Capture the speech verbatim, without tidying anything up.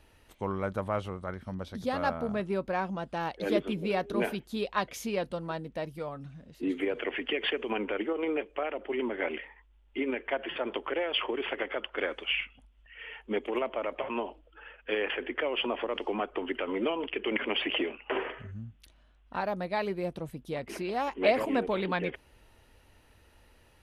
κολλάει, τα βάζω, τα ρίχνω μέσα. Για να τα... πούμε δύο πράγματα ε, για τη διατροφική ναι. αξία των μανιταριών. Η διατροφική αξία των μανιταριών είναι πάρα πολύ μεγάλη. Είναι κάτι σαν το κρέας χωρίς τα κακά του κρέατος. Με πολλά παραπάνω ε, θετικά όσον αφορά το κομμάτι των βιταμινών και των ιχνοστοιχείων. Mm-hmm. Άρα μεγάλη διατροφική αξία. Μεγάλη Έχουμε πολύ μανιταριών.